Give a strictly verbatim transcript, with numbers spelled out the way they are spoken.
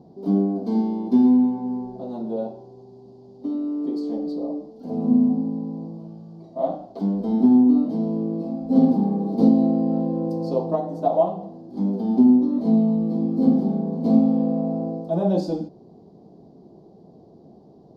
And then the D string as well. Alright? So practice that one. And then there's some